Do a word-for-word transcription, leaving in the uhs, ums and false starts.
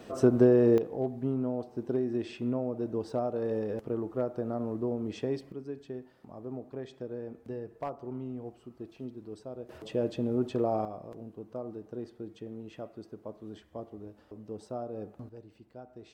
Față de opt mii nouă sute treizeci și nouă de dosare prelucrate în anul două mii șaisprezece, avem o creștere de patru mii opt sute cinci de dosare, ceea ce ne duce la un total de treisprezece mii șapte sute patruzeci și patru de dosare verificate.